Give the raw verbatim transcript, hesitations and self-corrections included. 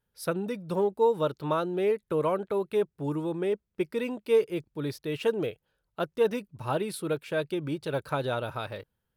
संदिग्धों को वर्तमान में टोरंटो के पूर्व में पिकरिंग के एक पुलिस स्टेशन में अत्यधिक भारी सुरक्षा के बीच रखा जा रहा है।